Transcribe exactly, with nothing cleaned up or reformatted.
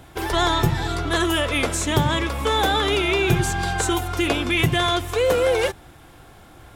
ما بقتش عارفة أعيش، شفت البدع فيه